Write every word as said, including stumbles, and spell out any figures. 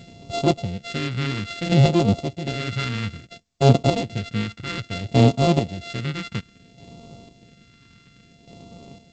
Switching saves nearly seven hundred fifty dollars on average, and other customers tell us that in out of the city district.